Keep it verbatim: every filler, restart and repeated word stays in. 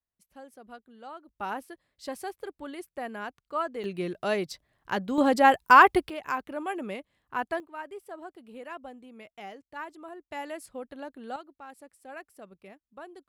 स्थलसभक लगपास सशस्त्र पुलिस तैनात कऽ देल गेल अछि आ दू हजार आठ के आक्रमणमे आतङ्कवादीसभक घेराबन्दीमे आयल ताजमहल पैलेस होटलक लगपासक सड़कसभकेँ बन्द